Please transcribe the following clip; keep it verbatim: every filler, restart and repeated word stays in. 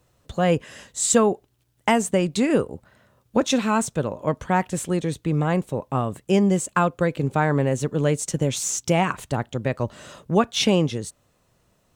play. So as they do, what should hospital or practice leaders be mindful of in this outbreak environment as it relates to their staff, Doctor Bickle? What changes?